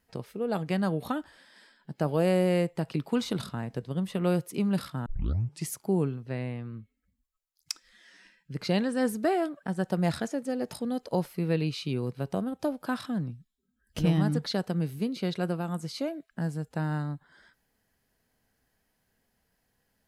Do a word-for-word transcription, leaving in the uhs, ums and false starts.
או אפילו לארגן ארוחה, אתה רואה את הקלקול שלך, את הדברים שלא יוצאים לך, תסכול, ו... וכשאין לזה הסבר, אז אתה מייחס את זה לתכונות אופי ולאישיות, ואתה אומר, טוב, ככה אני. כן. לעומת זה, כשאתה מבין שיש לדבר הזה שם, אז אתה...